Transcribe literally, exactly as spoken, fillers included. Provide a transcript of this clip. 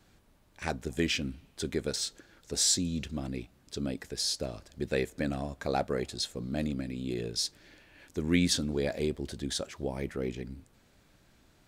had the vision to give us the seed money to make this start. I mean, they've been our collaborators for many, many years. The reason we are able to do such wide-ranging